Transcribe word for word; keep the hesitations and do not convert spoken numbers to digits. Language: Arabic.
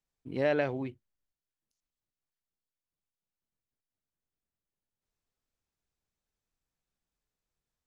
يا لهوي.